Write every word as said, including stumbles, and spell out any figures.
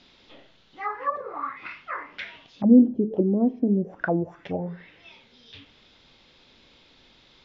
мультики машины сказки